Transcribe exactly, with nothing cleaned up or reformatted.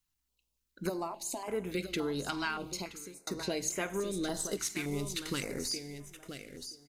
The lopsided victory allowed Texas to play several less experienced players.